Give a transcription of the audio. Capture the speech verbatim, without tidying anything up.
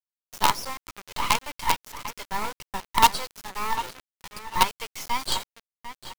also include hypertypes developed from Paget's life extension.